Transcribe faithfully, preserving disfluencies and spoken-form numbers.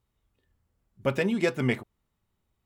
But then you get the Mc